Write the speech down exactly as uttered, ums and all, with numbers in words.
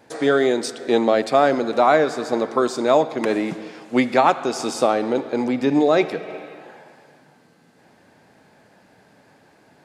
Experienced in my time in the diocese on the personnel committee, we got this assignment and we didn't like it.